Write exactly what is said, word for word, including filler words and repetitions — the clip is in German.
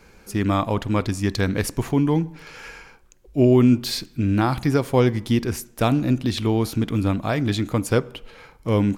Thema automatisierte M S-Befundung. Und nach dieser Folge geht es dann endlich los mit unserem eigentlichen Konzept. Ähm,